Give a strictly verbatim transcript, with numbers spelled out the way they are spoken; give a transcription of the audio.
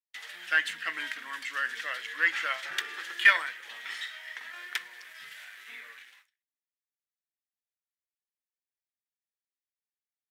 Thanks for coming into Norm's Rare Guitars. Great job. Killing it.